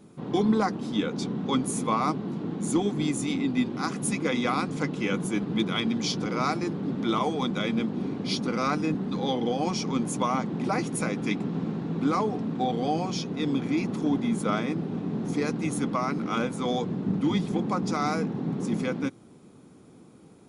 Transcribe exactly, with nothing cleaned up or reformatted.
umlackiert. Und zwar so, wie sie in den achtziger Jahren verkehrt sind, mit einem strahlenden Blau und einem strahlenden Orange, und zwar gleichzeitig. Blau-Orange im Retro-Design fährt diese Bahn also durch Wuppertal. Sie fährt